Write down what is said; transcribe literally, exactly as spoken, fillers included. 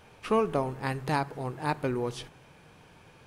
Scroll down and tap on Apple Watch.